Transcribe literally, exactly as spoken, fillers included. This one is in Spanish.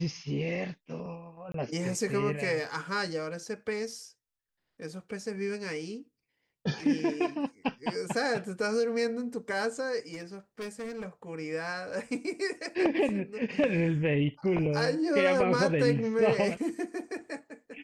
Sí, es cierto, las Y es así como que, peceras. ajá, y ahora ese pez, esos peces viven ahí y, o sea, tú estás durmiendo en tu casa y esos peces en la oscuridad En, diciendo, en el vehículo, que ya ayuda, abajo del mátenme. sol.